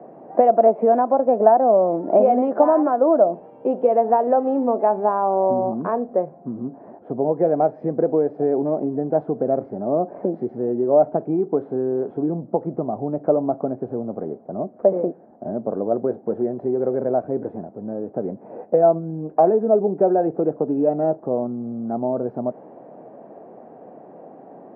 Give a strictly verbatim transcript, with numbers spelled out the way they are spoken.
Pero presiona porque, claro, es el disco más maduro. Y quieres dar lo mismo que has dado uh-huh. antes. Uh-huh. Supongo que además siempre pues eh, uno intenta superarse, ¿no? Sí. Si se llegó hasta aquí, pues eh, subir un poquito más, un escalón más con este segundo proyecto, ¿no? Pues sí. Eh, por lo cual, pues pues bien, sí, yo creo que relaja y presiona, pues no, está bien. Eh, um, ¿Habláis de un álbum que habla de historias cotidianas con amor, desamor?